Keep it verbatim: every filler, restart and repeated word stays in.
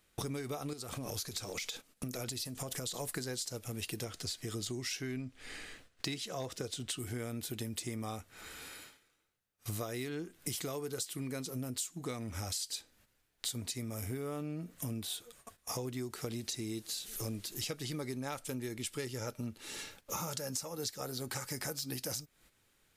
auch immer über andere Sachen ausgetauscht. Und als ich den Podcast aufgesetzt habe, habe ich gedacht, das wäre so schön, dich auch dazu zu hören zu dem Thema, weil ich glaube, dass du einen ganz anderen Zugang hast zum Thema Hören und Audioqualität. Und ich habe dich immer genervt, wenn wir Gespräche hatten, oh, dein Sound ist gerade so kacke, kannst du nicht das?